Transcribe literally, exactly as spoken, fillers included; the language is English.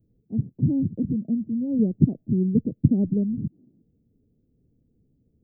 Of course, as an engineer, you're taught to look at problems